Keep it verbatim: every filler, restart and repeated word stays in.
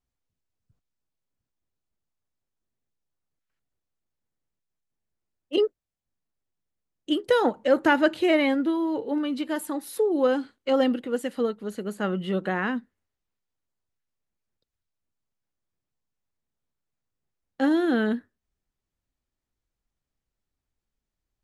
En- Então, eu tava querendo uma indicação sua. Eu lembro que você falou que você gostava de jogar. Ah,